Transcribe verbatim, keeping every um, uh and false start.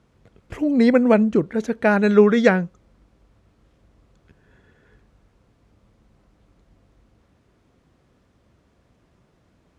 พรุ่งนี้มันวันหยุดราชการนั่นรู้หรือยัง